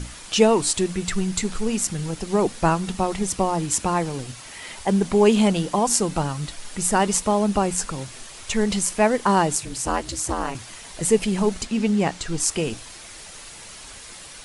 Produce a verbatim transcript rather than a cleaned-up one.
Joe stood between two policemen with a rope bound about his body spirally, and the boy Henny, also bound, beside his fallen bicycle, turned his ferret eyes from side to side, as if he hoped even yet to escape.